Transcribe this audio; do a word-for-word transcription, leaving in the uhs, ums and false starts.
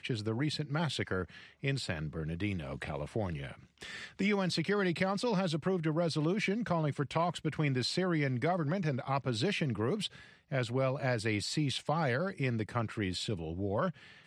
which is the recent massacre in San Bernardino, California. The U N Security Council has approved a resolution calling for talks between the Syrian government and opposition groups, as well as a ceasefire in the country's civil war.